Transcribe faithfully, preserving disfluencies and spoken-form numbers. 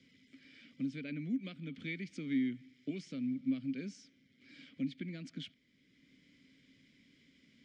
Und es wird eine mutmachende Predigt, so wie Ostern mutmachend ist. Und ich bin ganz gespannt.